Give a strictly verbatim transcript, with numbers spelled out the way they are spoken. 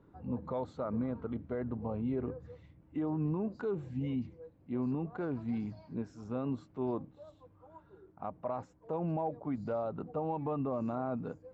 no calçamento ali perto do banheiro. Eu nunca vi, eu nunca vi nesses anos todos a praça tão mal cuidada, tão abandonada.